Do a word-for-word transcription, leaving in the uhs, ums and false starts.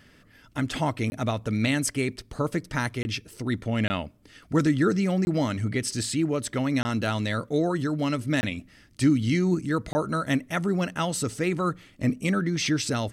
I'm talking about the Manscaped Perfect Package three point oh. Whether you're the only one who gets to see what's going on down there or you're one of many, do you, your partner, and everyone else a favor and introduce yourself